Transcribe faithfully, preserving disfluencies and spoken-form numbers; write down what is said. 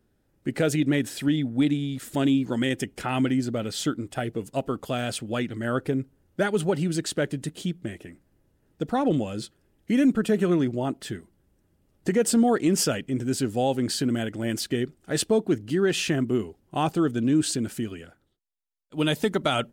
Because he'd made three witty, funny, romantic comedies about a certain type of upper-class white American, that was what he was expected to keep making. The problem was, he didn't particularly want to. To get some more insight into this evolving cinematic landscape, I spoke with Girish Shambhu, author of The New Cinephilia. When I think about